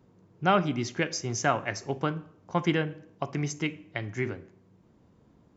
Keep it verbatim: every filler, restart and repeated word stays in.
Now he describes himself as open, confident, optimistic and driven.